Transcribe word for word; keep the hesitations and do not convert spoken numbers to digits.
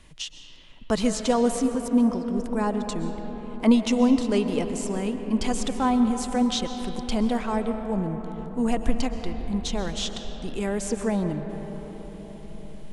But his jealousy was mingled with gratitude, and he joined Lady Eversley in testifying his friendship for the tender-hearted woman who had protected and cherished the heiress of Raynham.